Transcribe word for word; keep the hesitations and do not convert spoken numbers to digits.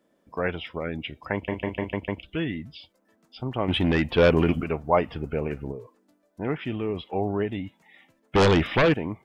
greatest range of cranking speeds, sometimes you need to add a little bit of weight to the belly of the lure. Now if your lure is already barely floating,